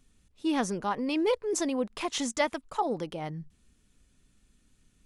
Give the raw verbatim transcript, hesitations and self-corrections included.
He hasn't got any mittens and he would catch his death of cold again.